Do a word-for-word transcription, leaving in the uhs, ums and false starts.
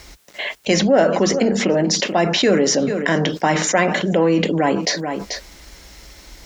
His work was influenced by Purism and by Frank Lloyd Wright.